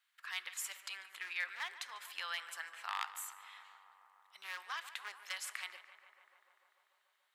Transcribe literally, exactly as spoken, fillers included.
kind of sifting through your mental feelings and thoughts, and you're left with this kind of